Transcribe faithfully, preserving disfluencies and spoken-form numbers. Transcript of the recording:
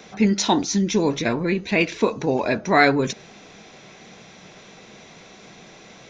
in Thompson, Georgia, where he played football at Briarwood.